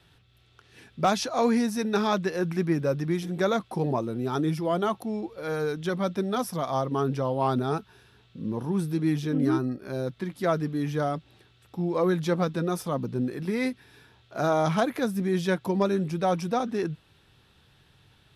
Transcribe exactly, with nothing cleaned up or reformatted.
باش او هێزن نەهاد ئەدلبێدا دەبێژن گەلک کۆمەڵن یعنی جواناک و جەبهەت النەسر ئارمان جاوانە ڕووس دەبێژن یان ترکیا دەبێژە کو ئەوێ جەبهەت النەسر بدن لێ هەر کەس دەبێژە کۆمەڵێن جودا جودا